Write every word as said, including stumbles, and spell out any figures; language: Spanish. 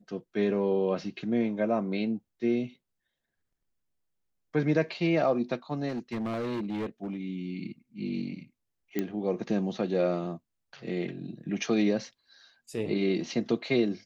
pero así que me venga a la mente. Pues mira que ahorita con el tema de Liverpool y, y el jugador que tenemos allá, el Lucho Díaz, Sí, eh, siento que él